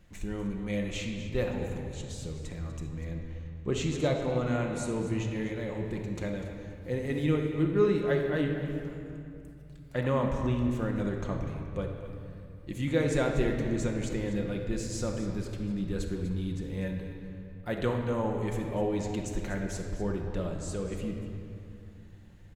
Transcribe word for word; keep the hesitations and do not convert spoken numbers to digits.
through him, and man, she, that whole thing is just so talented, man. What she's got going on is so visionary, and I hope they can kind of, and, and you know, it really, I, I, I know I'm pleading for another company, but if you guys out there can just understand that, like, this is something that this community desperately needs, and I don't know if it always gets the kind of support it does. So if you